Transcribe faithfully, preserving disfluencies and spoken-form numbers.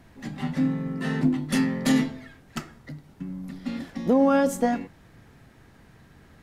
The words that